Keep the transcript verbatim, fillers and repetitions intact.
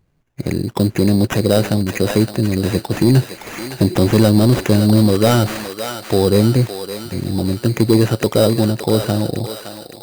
él contiene mucha grasa, mucho aceite en el de cocina, entonces las manos quedan muy mordadas. Por ende, en el momento en que llegues a tocar alguna cosa o